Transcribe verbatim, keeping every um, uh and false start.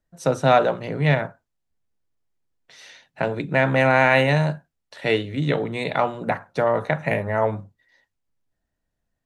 Sơ sơ dòng hiểu nha. Thằng Vietnam Airlines á, thì ví dụ như ông đặt cho khách hàng ông